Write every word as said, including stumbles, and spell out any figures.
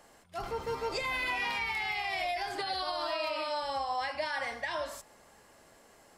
Go, go, go, go. Yay! Let's go! I got him. That was